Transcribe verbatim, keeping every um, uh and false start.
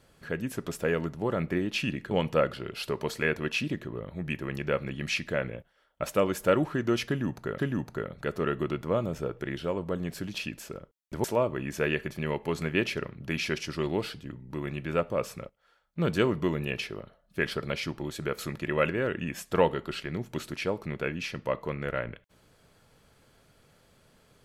находиться постоялый двор Андрея Чирикова. Он также, что после этого Чирикова, убитого недавно ямщиками, осталась старуха и дочка Любка, Любка, которая года два назад приезжала в больницу лечиться. Двор славы, и заехать в него поздно вечером, да еще с чужой лошадью, было небезопасно. Но делать было нечего. Фельдшер нащупал у себя в сумке револьвер и, строго кашлянув, постучал кнутовищем по оконной раме.